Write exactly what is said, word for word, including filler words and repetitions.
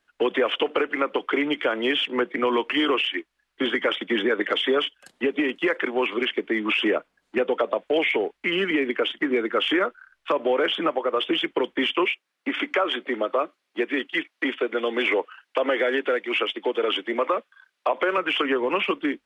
ότι αυτό πρέπει να το κρίνει κανείς με την ολοκλήρωση της δικαστικής διαδικασίας, γιατί εκεί ακριβώς βρίσκεται η ουσία. Για το κατά πόσο η ίδια η δικαστική διαδικασία θα μπορέσει να αποκαταστήσει πρωτίστως ηθικά ζητήματα, γιατί εκεί τίθενται νομίζω τα μεγαλύτερα και ουσιαστικότερα ζητήματα, απέναντι στο γεγονός ότι